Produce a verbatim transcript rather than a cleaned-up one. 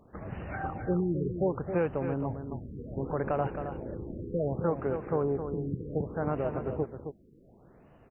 フォーク強いと思います。これから、すごくそういうポスターなどは多分